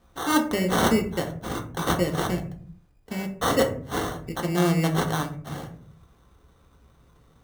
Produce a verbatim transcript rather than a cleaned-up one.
它的是的的的的的，这个用了。